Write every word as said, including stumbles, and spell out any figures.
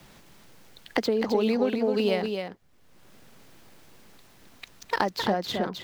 अच्छा ये Hollywood movie है। अच्छा अच्छा